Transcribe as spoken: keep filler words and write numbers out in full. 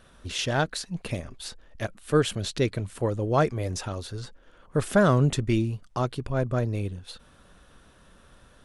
shacks and camps, at first mistaken for the white man's houses, were found to be occupied by natives.